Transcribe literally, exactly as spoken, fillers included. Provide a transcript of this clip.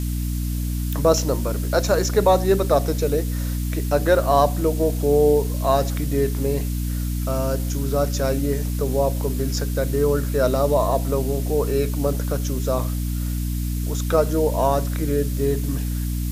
बस नंबर भी। अच्छा, इसके बाद ये बताते चले कि अगर आप लोगों को आज की डेट में चूज़ा चाहिए तो वो आपको मिल सकता है। डे ओल्ड के अलावा आप लोगों को एक मंथ का चूज़ा, उसका जो आज की रेट डेट में